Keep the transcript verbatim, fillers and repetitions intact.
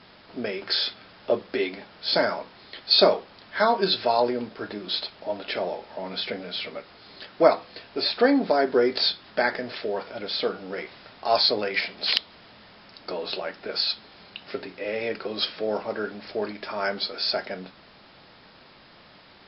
makes a big sound. So, how is volume produced on the cello or on a stringed instrument? Well, the string vibrates back and forth at a certain rate. Oscillations. Goes like this. For the A, it goes four hundred forty times a second.